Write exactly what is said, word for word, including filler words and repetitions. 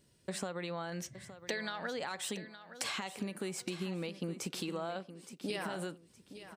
They're celebrity ones. They're, celebrity they're not really ones. actually, not really technically speaking, technically making tequila, tequila. because of, yeah.